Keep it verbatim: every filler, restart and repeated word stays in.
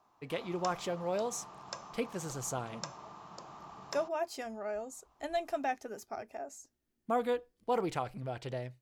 to get you to watch Young Royals, take this as a sign. Go watch Young Royals, and then come back to this podcast. Margaret, what are we talking about today?